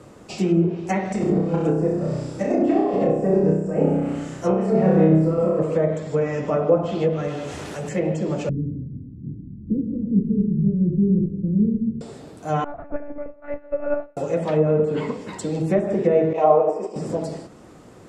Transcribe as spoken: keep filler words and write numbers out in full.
the active of the system. And then generally considered the same, unless we have the observer effect where by watching it I, I'm training too much on uh, or F I O to, to investigate how systems